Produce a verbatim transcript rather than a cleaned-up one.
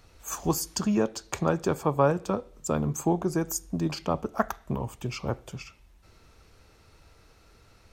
Frustriert knallt der Verwalter seinem Vorgesetzten den Stapel Akten auf den Schreibtisch.